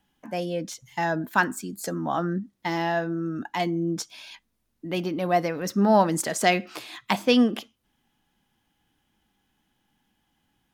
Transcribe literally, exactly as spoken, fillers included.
they'd um, fancied someone um, and they didn't know whether it was more and stuff. So I think